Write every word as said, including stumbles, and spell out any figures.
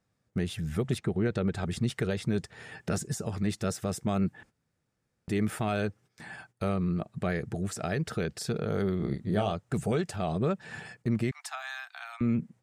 mich wirklich gerührt. Damit habe ich nicht gerechnet. Das ist auch nicht das, was man in dem Fall ähm, bei Berufseintritt äh, ja gewollt habe. Im Gegenteil, ähm,